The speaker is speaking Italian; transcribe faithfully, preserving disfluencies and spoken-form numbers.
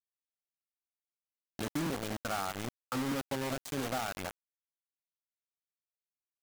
Le lingue ventrali hanno una colorazione varia.